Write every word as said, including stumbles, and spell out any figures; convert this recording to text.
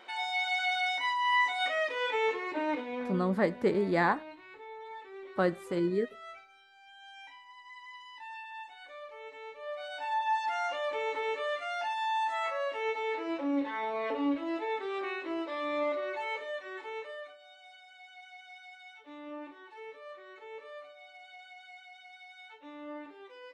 Tu não vai ter I A? Pode ser isso?